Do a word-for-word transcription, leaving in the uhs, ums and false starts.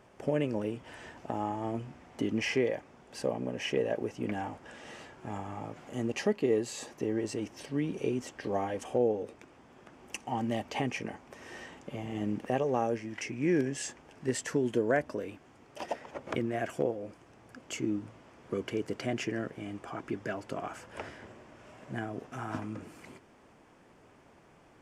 pointingly uh, didn't share. So I'm going to share that with you now. Uh, and the trick is there is a three eighths drive hole on that tensioner, and that allows you to use this tool directly in that hole to rotate the tensioner and pop your belt off. Now um,